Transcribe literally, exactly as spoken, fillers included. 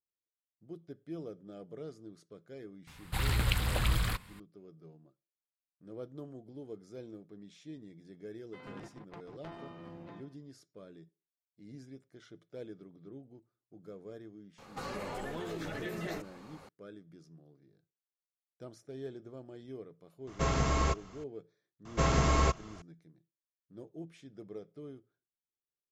будто пел однообразный успокаивающий голос покинутого дома. Но в одном углу вокзального помещения, где горела керосиновая лампа, люди не спали и изредка шептали друг другу уговаривающие. Они впали в безмолвие. Там стояли два майора, похожие друг на другого неизвестными признаками, но общей добротою